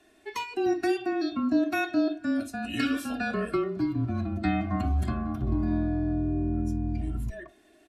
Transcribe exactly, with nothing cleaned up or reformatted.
That's beautiful, man.